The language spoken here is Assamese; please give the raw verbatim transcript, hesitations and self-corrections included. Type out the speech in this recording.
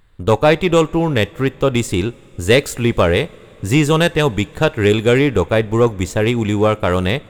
ডকাইতি দলটোৰ নেতৃত্ব দিছিল জেক স্লিপাৰে, যিজনে তেওঁ বিখ্যাত ৰেলগাড়ীৰ ডকাইতবোৰক বিচাৰি উলিওৱাৰ কাৰণে